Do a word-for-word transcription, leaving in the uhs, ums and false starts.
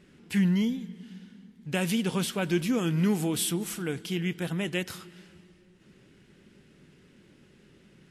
Puni, David reçoit de Dieu un nouveau souffle qui lui permet d'être